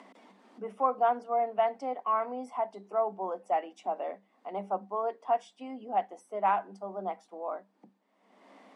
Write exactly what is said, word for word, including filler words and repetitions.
Before guns were invented, armies had to throw bullets at each other, and if a bullet touched you, you had to sit out until the next war.